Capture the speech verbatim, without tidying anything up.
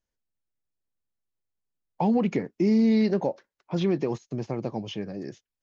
青森県。ええー、なんか、初めてお勧めされたかもしれないです。